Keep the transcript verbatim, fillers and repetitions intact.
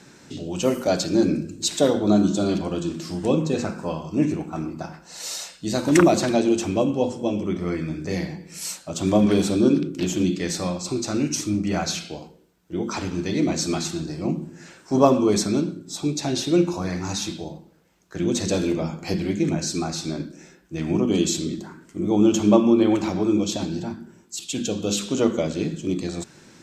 오 절까지는 십자가 고난 이전에 벌어진 두 번째 사건을 기록합니다. 이 사건도 마찬가지로 전반부와 후반부로 되어 있는데 전반부에서는 예수님께서 성찬을 준비하시고 그리고 가룟유대에게 말씀하시는 내용, 후반부에서는 성찬식을 거행하시고 그리고 제자들과 베드로에게 말씀하시는 내용으로 되어 있습니다. 우리가 오늘 전반부 내용을 다 보는 것이 아니라 십칠 절부터 십구 절까지 주님께서